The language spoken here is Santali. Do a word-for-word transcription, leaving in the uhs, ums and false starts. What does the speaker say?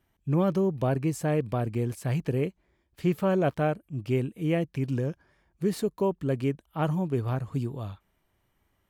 ᱱᱚᱣᱟ ᱫᱚ ᱵᱟᱨᱜᱮᱥᱟᱭ ᱵᱟᱨᱜᱮᱞ ᱥᱟᱹᱦᱤᱛᱨᱮ ᱯᱷᱤᱯᱷᱟ ᱞᱟᱛᱟᱨ ᱜᱮᱞ ᱮᱭᱟᱭ ᱛᱤᱨᱞᱟᱹ ᱵᱤᱥᱥᱚᱠᱟᱯ ᱞᱟᱹᱜᱤᱫ ᱟᱨᱦᱚᱸ ᱵᱮᱣᱦᱟᱨ ᱦᱩᱭᱩᱜᱼᱟ ᱾